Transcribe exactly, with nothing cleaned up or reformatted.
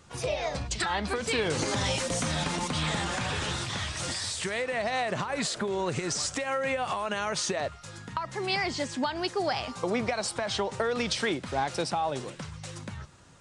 Two. Time for two. Straight ahead, high school hysteria on our set. Our premiere is just one week away. But we've got a special early treat for Access Hollywood.